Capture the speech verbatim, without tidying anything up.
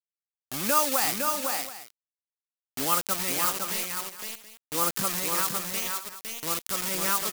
No way. No way. You wanna come hang out? Come hang out with me? You wanna come hang out with me? You wanna come hang out with me?